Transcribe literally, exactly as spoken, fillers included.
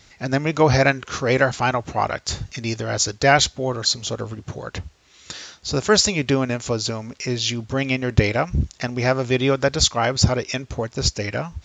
And then we go ahead and create our final product in either as a dashboard or some sort of report. So the first thing you do in InfoZoom is you bring in your data, and we have a video that describes how to import this data.